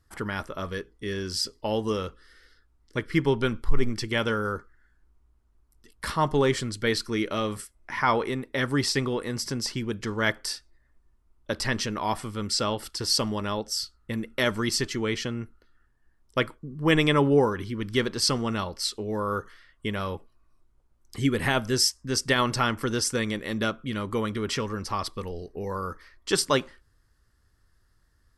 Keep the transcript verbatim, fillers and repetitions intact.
aftermath of it is all the, like, people have been putting together compilations basically of how in every single instance he would direct attention off of himself to someone else in every situation. Like winning an award, he would give it to someone else, or, you know, he would have this, this downtime for this thing and end up, you know, going to a children's hospital, or just like